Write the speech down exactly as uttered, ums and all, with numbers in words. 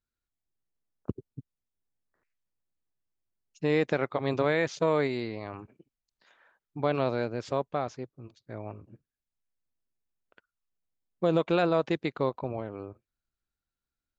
Sí, te recomiendo eso y mm, bueno, de, de sopa, así, pues, no sé, un, pues lo, cla- lo típico como el,